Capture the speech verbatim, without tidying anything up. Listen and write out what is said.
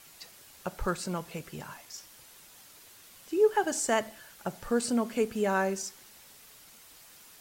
of personal K P Is. Do you have a set of personal K P Is?